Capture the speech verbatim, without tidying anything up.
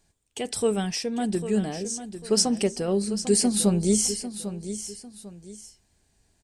quatre-vingts chemin de Bionaz, soixante-quatorze, deux cent soixante-dix,